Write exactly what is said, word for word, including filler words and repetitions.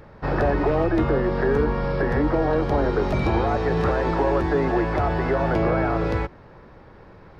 Tranquility Base here. The Eagle has landed. Rocket Tranquility. We copy you on the ground.